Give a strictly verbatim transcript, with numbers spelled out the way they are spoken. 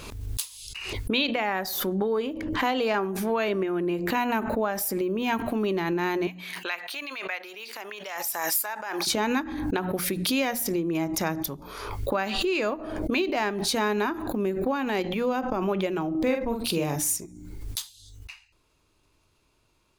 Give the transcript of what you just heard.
Mida ya asubuhi, hali ya mvua imeonekana kuwa asilimia kumi na nane, lakini imebadilika mida ya saa saba mchana na kufikia asilimia tatu. Kwa hiyo, mida ya mchana kumekuwa na jua pamoja na upepo kiasi.